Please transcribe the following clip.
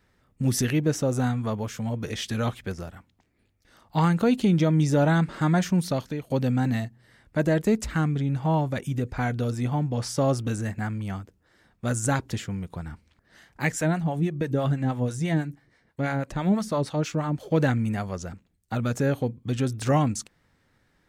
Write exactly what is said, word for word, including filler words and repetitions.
موسیقی بسازم و با شما به اشتراک بذارم. آهنگایی که اینجا میذارم همشون ساخته خود منه و در طی تمرین‌ها و ایده پردازی‌هام با ساز به ذهنم میاد و ضبطشون میکنم. اکثرا حاوی بداهه نوازی هن و تمام سازهاش رو هم خودم مینوازم. البته خب به جز درامز